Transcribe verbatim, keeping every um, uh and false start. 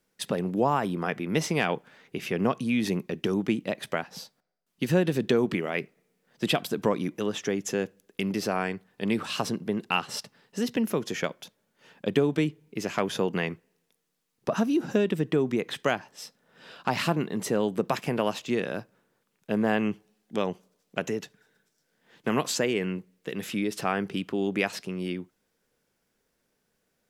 explain why you might be missing out if you're not using Adobe Express. You've heard of Adobe, right? The chaps that brought you Illustrator, InDesign, and who hasn't been asked, has this been photoshopped? Adobe is a household name. But have you heard of Adobe Express? I hadn't until the back end of last year, and then, well, I did. Now, I'm not saying that in a few years' time people will be asking you,